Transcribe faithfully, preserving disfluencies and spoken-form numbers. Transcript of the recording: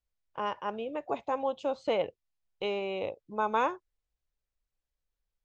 A, a mí me cuesta mucho ser eh, mamá